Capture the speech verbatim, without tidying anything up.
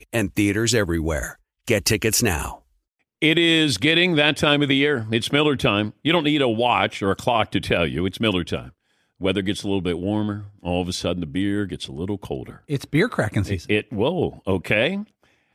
and theaters everywhere. Get tickets now. It is getting that time of the year. It's Miller time. You don't need a watch or a clock to tell you. It's Miller time. Weather gets a little bit warmer. All of a sudden, the beer gets a little colder. It's beer cracking season. It, it whoa, okay.